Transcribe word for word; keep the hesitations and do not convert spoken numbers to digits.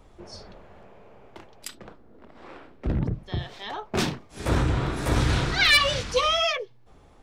What the hell? Ah, he's dead!